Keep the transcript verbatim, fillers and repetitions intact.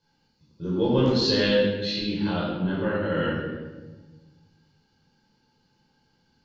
The woman said she had never heard.